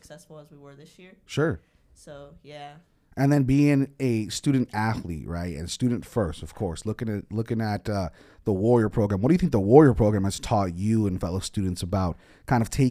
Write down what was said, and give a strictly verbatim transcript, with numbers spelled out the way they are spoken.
successful as we were this year. Sure. So, yeah. And then being a student athlete, right, and student first, of course, looking at looking at uh, the Warrior program, what do you think the Warrior program has taught you and fellow students about kind of taking